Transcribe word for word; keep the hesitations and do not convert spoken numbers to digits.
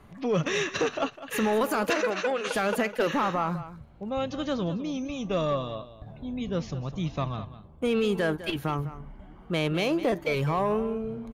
怖。什么？我长得太恐怖，你长得才可怕吧？我们玩这个叫什么秘密的秘密的什么地方啊？秘密的地方，美美的地方。